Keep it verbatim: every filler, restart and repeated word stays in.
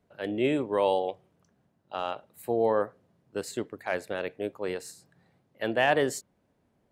a new role uh, for the suprachiasmatic nucleus, and that is